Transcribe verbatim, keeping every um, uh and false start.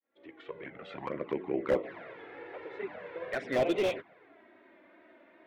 Ty k sobě, kdo se má na to koukat. Jasně, já to ti ne...